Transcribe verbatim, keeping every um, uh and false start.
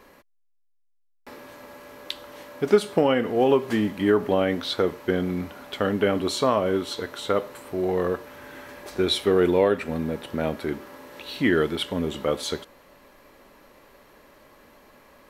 At this point, all of the gear blanks have been turned down to size except for this very large one that's mounted here. This one is about six.